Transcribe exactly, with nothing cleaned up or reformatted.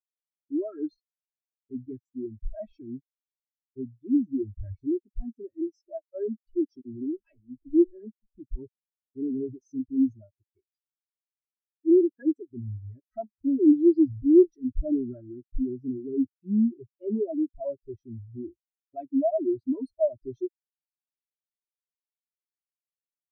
Worse, it gets the impression, it gives the impression that the president and his staff are intentionally lying to the American people in a way that simply is not the case. In the defense of the media, Trump clearly uses bridge and tunnel rhetoric tools in a way few, if any, other politicians do. Like lawyers, most politicians